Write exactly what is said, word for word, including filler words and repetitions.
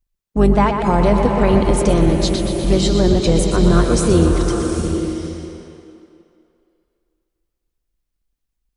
When that part of the brain is damaged, visual images are not received.